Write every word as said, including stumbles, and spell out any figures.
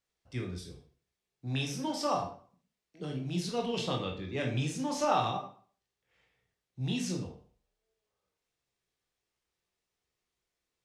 って言うんですよ。水のさ、何、水がどうしたんだって言う。いや、水のさ、水野。